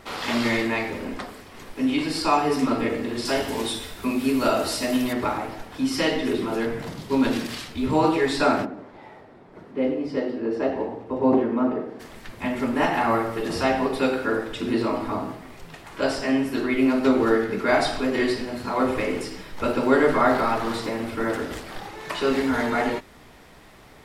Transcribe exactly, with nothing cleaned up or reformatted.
and Mary Magdalene. When Jesus saw his mother and the disciples whom he loved standing nearby, he said to his mother, "Woman, behold your son." Then he said to the disciple, "Behold your mother." And from that hour the disciple took her to his own home. Thus ends the reading of the word. The grass withers and the flower fades, but the word of our God will stand forever. Children are invited